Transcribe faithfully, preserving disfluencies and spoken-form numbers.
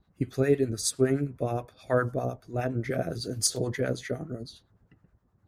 He played in the swing, bop, hard bop, Latin jazz, and soul jazz genres.